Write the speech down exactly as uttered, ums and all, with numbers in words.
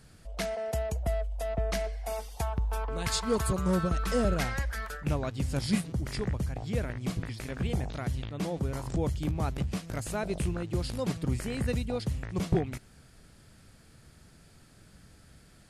Начнется новая эра. Наладится жизнь, учеба, карьера. Не будешь зря время тратить на новые разборки и маты. Красавицу найдешь, новых друзей заведешь. Но помни,